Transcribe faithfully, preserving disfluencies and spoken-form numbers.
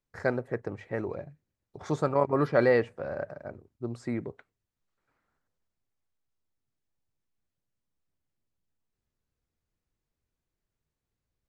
دخلنا في حته مش حلوه يعني، وخصوصا ان هو ملوش علاج، ف يعني دي مصيبه.